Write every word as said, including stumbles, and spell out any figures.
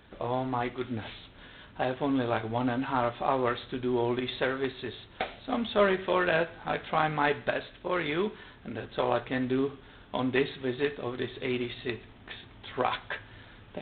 Oh my goodness, I have only like one and a half hours to do all these services. So I'm sorry for that. I try my best for you, and that's all I can do on this visit of this eighty-six truck.